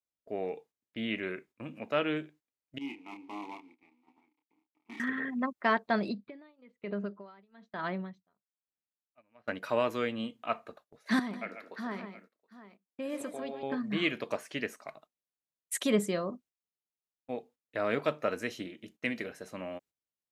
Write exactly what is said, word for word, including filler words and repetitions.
こう、ビール、ん小樽ビールナンバーワンみたいな名前なんですけど、ああ、なんかあったの、行ってないんですけど、そこはありました、ありました。あのまさに川沿いにあったとこっす。はい、あるとこっす。はい、あるとこっす。はい。えー、そこ行ったんだ。ビールとか好きですか？好きですよ。お、いや、よかったらぜひ行ってみてください。その、